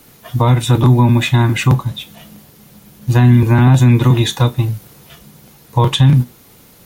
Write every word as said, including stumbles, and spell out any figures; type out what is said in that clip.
"Bardzo długo musiałem szukać, zanim znalazłem drugi stopień, po czym..."